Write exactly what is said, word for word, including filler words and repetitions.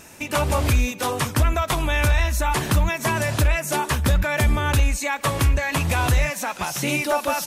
Poquito, cuando tú me besas con esa destreza, veo que eres malicia con delicadeza, pasito a pasito.